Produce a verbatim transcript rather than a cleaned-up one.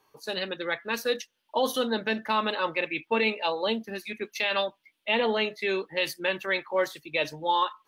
send him a direct message. Also in the pinned comment, I'm going to be putting a link to his YouTube channel and a link to his mentoring course if you guys want